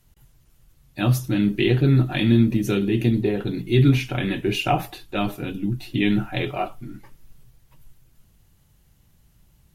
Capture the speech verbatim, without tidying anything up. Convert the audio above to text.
Erst wenn Beren einen dieser legendären Edelsteine beschafft, darf er Lúthien heiraten.